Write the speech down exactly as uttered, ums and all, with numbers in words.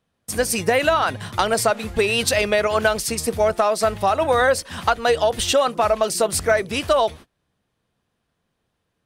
na si Dailan. Ang nasabing page ay mayroon ng sixty-four thousand followers at may option para mag-subscribe dito.